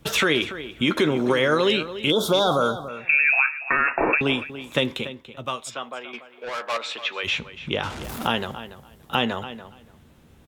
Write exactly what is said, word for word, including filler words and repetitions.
Three, you can rarely, if ever, thinking about somebody or about a situation. Yeah, I know. I know. I know.